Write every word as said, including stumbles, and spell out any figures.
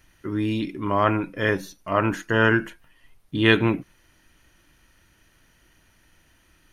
wie man es anstellt, irgend